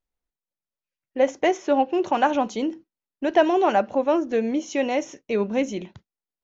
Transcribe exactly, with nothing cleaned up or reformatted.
L'espèce se rencontre en Argentine, notamment dans la province de Misiones et au Brésil.